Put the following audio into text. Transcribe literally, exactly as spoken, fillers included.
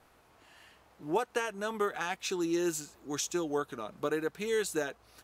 What that number actually is, we're still working on. But it appears that